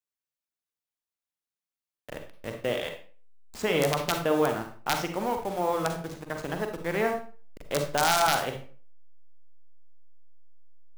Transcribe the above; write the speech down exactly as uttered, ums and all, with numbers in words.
Este, sí, es bastante buena. Así como, como las especificaciones que tú querías, está...